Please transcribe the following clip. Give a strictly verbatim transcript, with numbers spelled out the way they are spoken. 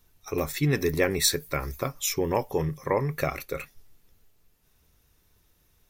Alla fine degli anni settanta suonò con Ron Carter.